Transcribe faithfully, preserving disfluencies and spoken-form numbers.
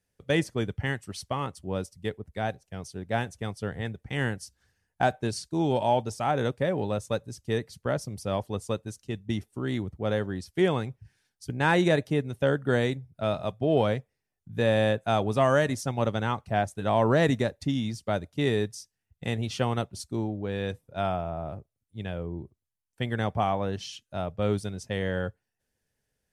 But basically, the parents' response was to get with the guidance counselor. The guidance counselor and the parents at this school all decided, okay, well, let's let this kid express himself. Let's let this kid be free with whatever he's feeling. So now you got a kid in the third grade, uh, a boy that uh, was already somewhat of an outcast, that already got teased by the kids, and he's showing up to school with, uh, you know, fingernail polish, uh, bows in his hair,